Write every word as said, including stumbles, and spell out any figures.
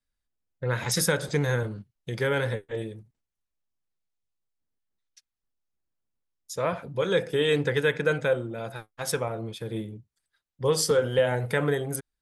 انا حاسسها توتنهام اجابه نهائيه. صح، بقول لك ايه، انت كده كده انت اللي هتحاسب على المشاريع. بص اللي هنكمل اللي ننزل